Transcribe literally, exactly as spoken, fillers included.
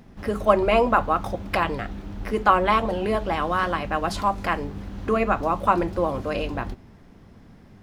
คือคนแม่งแบบว่าคบกันอะคือตอนแรกมันเลือกแล้วว่าอะไรแปลว่าชอบกันด้วยแบบว่าความเป็นตัวของตัวเองแบบ